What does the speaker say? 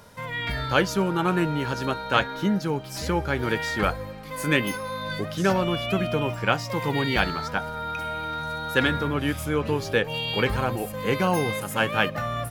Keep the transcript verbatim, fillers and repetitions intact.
大正ななねんに始まった金城基地商会の歴史は常に沖縄の人々の暮らしとともにありました。セメントの流通を通してこれからも笑顔を支えたい。